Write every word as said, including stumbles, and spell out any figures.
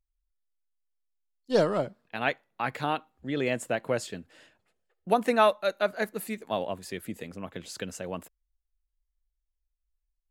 Yeah, right. And I, I can't really answer that question. One thing I'll, uh, a few, well, obviously a few things. I'm not just going to say one thing.